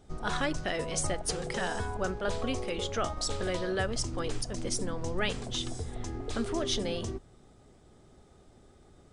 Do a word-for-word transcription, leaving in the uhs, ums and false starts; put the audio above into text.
A hypo is said to occur when blood glucose drops below the lowest point of this normal range. Unfortunately,